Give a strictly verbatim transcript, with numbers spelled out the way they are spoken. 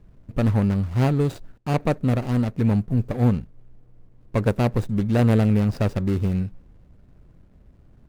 panahon ng halos apat na raan at limampung taon. Pagkatapos bigla na lang niyang sasabihin,